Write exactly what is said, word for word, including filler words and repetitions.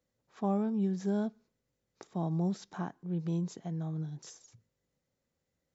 forum users for most part remains anonymous